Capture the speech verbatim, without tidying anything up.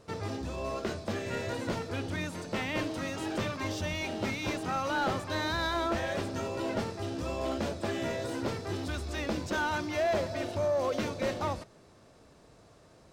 Before you get off